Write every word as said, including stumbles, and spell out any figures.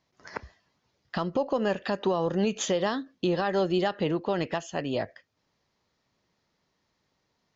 Kanpoko merkatua hornitzera igaro dira Peruko nekazariak.